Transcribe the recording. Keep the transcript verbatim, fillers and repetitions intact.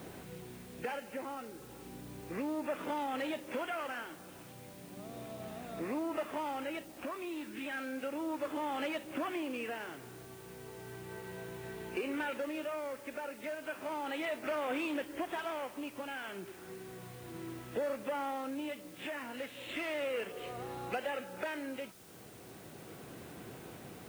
در جهان رو به خانه تو دارند، رو به خانه تو میزیند و رو به خانه تو میمیرند. این مردمی را که بر گرد خانه ابراهیم تو طواف میکنند قربانی جهل شرک و در بند